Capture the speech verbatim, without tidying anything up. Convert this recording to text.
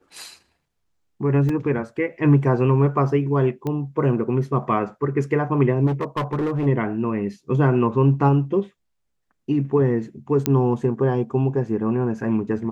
Bueno, si supieras que en mi caso no me pasa igual con, por ejemplo, con mis papás, porque es que la familia de mi papá por lo general no es, o sea, no son tantos y pues, pues no siempre hay como que así reuniones, hay muchas